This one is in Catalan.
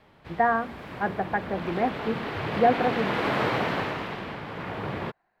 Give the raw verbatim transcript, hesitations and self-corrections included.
artefactes domèstics i altres